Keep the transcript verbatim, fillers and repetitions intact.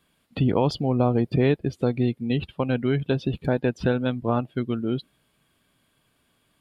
Die Osmolarität ist dagegen nicht von der Durchlässigkeit der Zellmembran für gelöst.